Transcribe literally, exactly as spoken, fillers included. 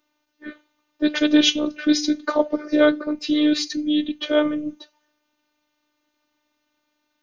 The traditional twisted copper pair continues to be determined.